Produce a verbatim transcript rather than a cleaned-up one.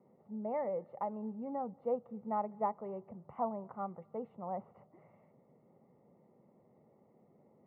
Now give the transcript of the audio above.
marriage, I mean, you know Jake, he's not exactly a compelling conversationalist.